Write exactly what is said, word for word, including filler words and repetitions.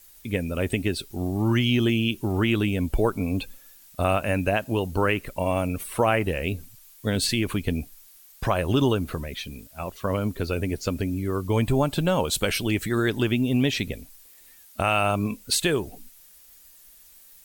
again, that I think is really, really important, uh, and that will break on Friday. We're going to see if we can pry a little information out from him, because I think it's something you're going to want to know, especially if you're living in Michigan. Um, Stu,